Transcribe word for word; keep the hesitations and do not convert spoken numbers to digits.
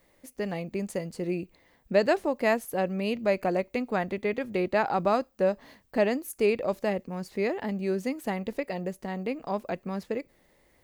the nineteenth century. Weather forecasts are made by collecting quantitative data about the current state of the atmosphere and using scientific understanding of atmospheric